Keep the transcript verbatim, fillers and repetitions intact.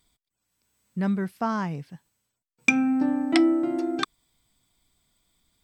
Number five.